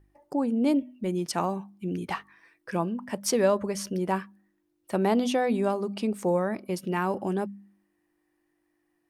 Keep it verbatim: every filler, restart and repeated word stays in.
맡고 있는 매니저입니다. 그럼 같이 외워보겠습니다. The manager you are looking for is now on a